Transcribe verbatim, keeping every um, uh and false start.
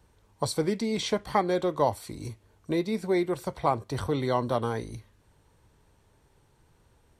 Os fyddi di eisiau paned o goffi, wnei di ddweud wrth y plant i chwilio amdana i.